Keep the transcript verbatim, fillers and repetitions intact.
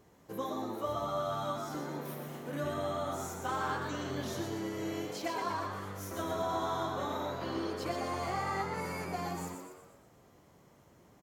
Wąwozów rozpadlin życia, z Tobą idziemy bez